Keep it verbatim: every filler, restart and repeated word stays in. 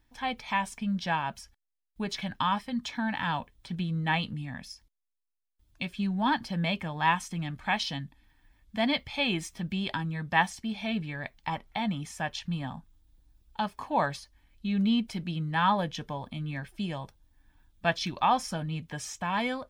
multitasking jobs, which can often turn out to be nightmares. If you want to make a lasting impression, then it pays to be on your best behavior at any such meal. Of course, you need to be knowledgeable in your field, but you also need the style